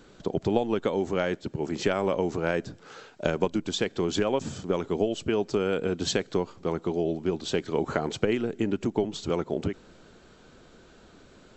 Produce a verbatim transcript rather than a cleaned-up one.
op de landelijke overheid, de provinciale overheid. Uh, wat doet de sector zelf? Welke rol speelt uh, de sector? Welke rol wil de sector ook gaan spelen in de toekomst? Welke ontwikkeling?